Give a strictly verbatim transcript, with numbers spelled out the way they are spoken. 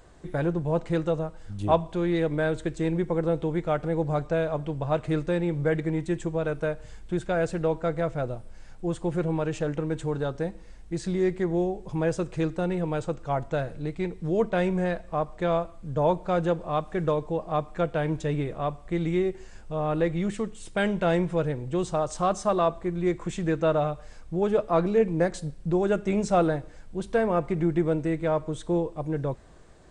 पहले तो बहुत खेलता था, अब तो ये मैं उसका चेन भी पकड़ता हूँ तो भी काटने को भागता है, अब तो बाहर खेलता ही नहीं, बेड के नीचे छुपा रहता है। तो इसका ऐसे डॉग का क्या फ़ायदा, उसको फिर हमारे शेल्टर में छोड़ जाते हैं, इसलिए कि वो हमारे साथ खेलता नहीं, हमारे साथ काटता है। लेकिन वो टाइम है आपका डॉग का, जब आपके डॉग को आपका टाइम चाहिए, आपके लिए like you should spend time for him. जो सात सात साल आपके लिए खुशी देता रहा, वो जो अगले नेक्स्ट दो या तीन साल हैं, उस टाइम आपकी ड्यूटी बनती है कि आप उसको अपने डॉग